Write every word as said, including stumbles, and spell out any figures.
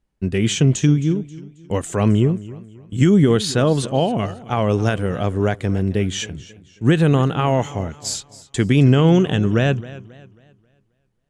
recommendation to you or from you? You yourselves are our letter of recommendation, written on our hearts, to be known and read